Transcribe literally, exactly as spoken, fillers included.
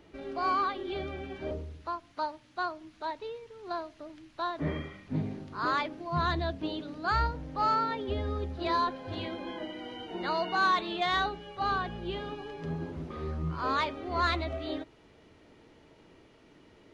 For you, I wanna be loved for you, just you, nobody else but you. I wanna be